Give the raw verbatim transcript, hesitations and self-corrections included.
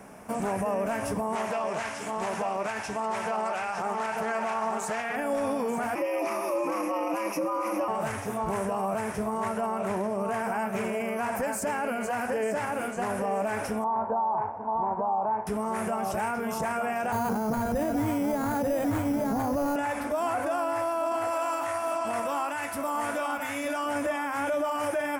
مبارک بادار مبارک بادار احمد واسه اومدی مبارک بادار مبارک بادار نور حقیقت سر زده مبارک بادار مبارک بادار شب شب رحمت بیاره مبارک بادار مبارک بادار میلاد ارباب